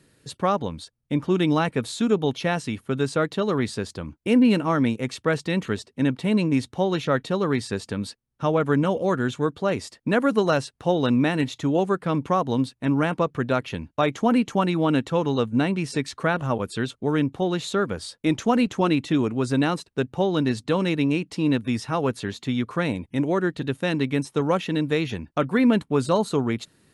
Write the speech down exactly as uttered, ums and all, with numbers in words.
problems, including lack of suitable chassis for this artillery system. Indian Army expressed interest in obtaining these Polish artillery systems, however no orders were placed. Nevertheless, Poland managed to overcome problems and ramp up production. By twenty twenty-one a total of ninety-six Krab-howitzers were in Polish service. In twenty twenty-two it was announced that Poland is donating eighteen of these howitzers to Ukraine in order to defend against the Russian invasion. Agreement was also reached